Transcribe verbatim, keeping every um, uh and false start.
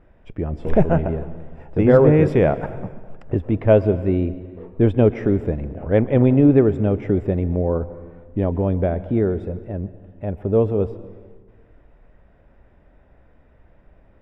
to be on social media. These days, yeah. Is because of the, there's no truth anymore. And, and we knew there was no truth anymore, you know, going back years. And, and, and for those of us